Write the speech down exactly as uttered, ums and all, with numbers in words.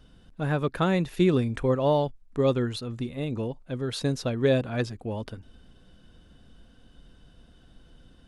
I have a kind feeling toward all brothers of the angle ever since I read Isaac Walton.